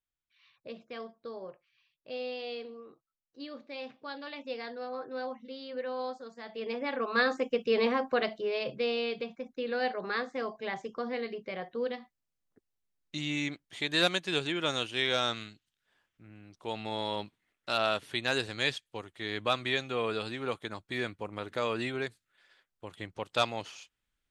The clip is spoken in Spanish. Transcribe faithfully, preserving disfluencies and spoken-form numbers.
este autor. Eh, ¿Y ustedes cuándo les llegan nuevos, nuevos libros? O sea, ¿tienes de romance que tienes por aquí de, de, de este estilo de romance o clásicos de la literatura? Y generalmente los libros nos llegan mm, como a finales de mes porque van viendo los libros que nos piden por Mercado Libre, porque importamos